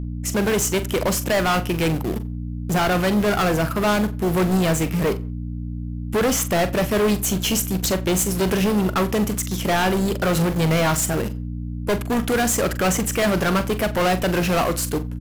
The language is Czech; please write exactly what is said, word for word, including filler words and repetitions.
jsme byli svědky ostré války gangů. Zároveň byl ale zachován původní jazyk hry. Puristé preferující čistý přepis s dodržením autentických reálií rozhodně nejásali. Popkultura si od klasického dramatika po léta držela odstup.